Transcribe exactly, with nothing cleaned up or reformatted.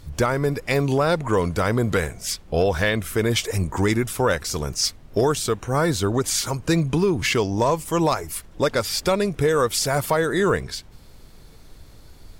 diamond and lab-grown diamond bands, all hand-finished and graded for excellence. Or surprise her with something blue she'll love for life, like a stunning pair of sapphire earrings.